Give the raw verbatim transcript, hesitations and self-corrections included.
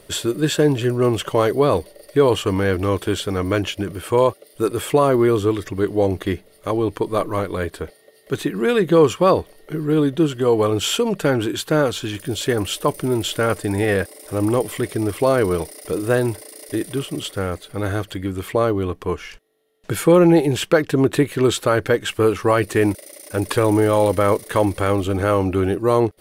So that this engine runs quite well. You also may have noticed, and I mentioned it before, that the flywheel's a little bit wonky. I will put that right later. But it really goes well. It really does go well, and sometimes it starts, as you can see, I'm stopping and starting here, and I'm not flicking the flywheel, but then it doesn't start, and I have to give the flywheel a push. Before any Inspector Meticulous type experts write in and tell me all about compounds and how I'm doing it wrong,